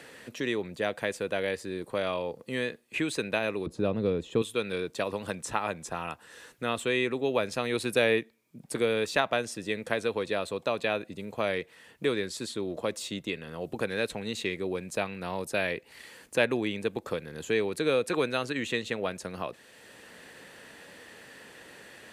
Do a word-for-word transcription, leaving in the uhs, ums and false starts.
距离我们家开车大概是快要，因为 Houston 大家如果知道那个休斯顿的交通很差很差啦，那所以如果晚上又是在这个下班时间开车回家的时候，到家已经快六点四十五，快七点了，我不可能再重新写一个文章，然后再再录音，这不可能的，所以我这个这个文章是预先先完成好的。